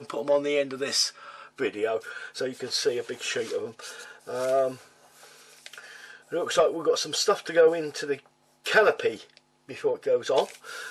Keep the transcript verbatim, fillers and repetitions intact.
and put them on the end of this video so you can see a big sheet of them. Um, it looks like we've got some stuff to go into the canopy before it goes on.